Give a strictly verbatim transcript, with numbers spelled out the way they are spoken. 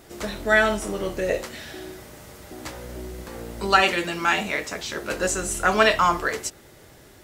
The brown is a little bit lighter than my hair texture, but this is, I want it ombre.